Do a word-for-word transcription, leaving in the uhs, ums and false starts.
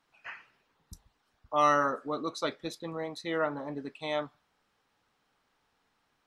are what looks like piston rings here on the end of the cam.